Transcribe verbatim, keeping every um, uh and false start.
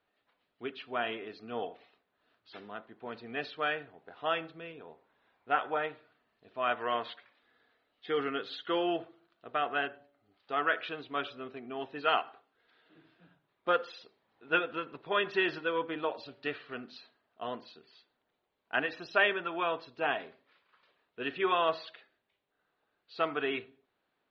Which way is north? Some might be pointing this way, or behind me, or that way. If I ever ask children at school about their directions, most of them think north is up. But the, the, the point is that there will be lots of different answers. And it's the same in the world today. That if you ask somebody